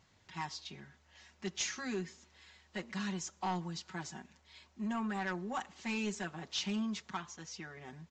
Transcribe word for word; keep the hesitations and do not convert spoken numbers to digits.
past year. The truth that God is always present. No matter what phase of a change process you're in,